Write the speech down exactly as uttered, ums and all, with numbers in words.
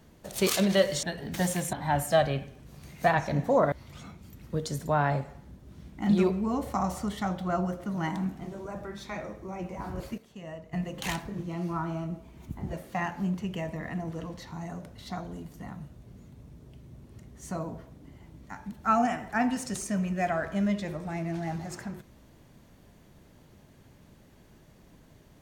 See, I mean, the, this is has studied back and forth, which is why. And you, the wolf also shall dwell with the lamb, and the leopard shall lie down with the kid, and the calf and the young lion, and the fatling together, and a little child shall leave them. So, I'll, I'm just assuming that our image of a lion and lamb has come from